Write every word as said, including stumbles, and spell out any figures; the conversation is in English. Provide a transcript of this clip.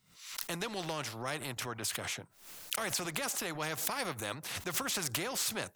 And then we'll launch right into our discussion. All right, so the guests today, we'll have five of them. The first is Gail Smith.